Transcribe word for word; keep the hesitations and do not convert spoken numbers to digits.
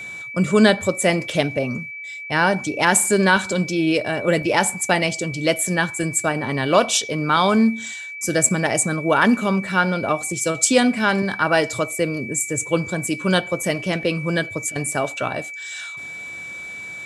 und hundert Prozent Camping. Ja, die erste Nacht und die, oder die ersten zwei Nächte und die letzte Nacht sind zwar in einer Lodge in Mauen, sodass man da erstmal in Ruhe ankommen kann und auch sich sortieren kann, aber trotzdem ist das Grundprinzip hundert Prozent Camping, hundert Prozent Self-Drive.